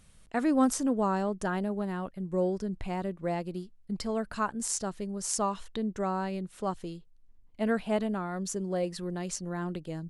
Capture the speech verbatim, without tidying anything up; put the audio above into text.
Every once in a while, Dinah went out and rolled and patted Raggedy until her cotton stuffing was soft and dry and fluffy, and her head and arms and legs were nice and round again.